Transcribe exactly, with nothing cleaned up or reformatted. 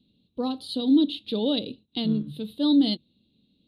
brought so much joy and mm. fulfillment.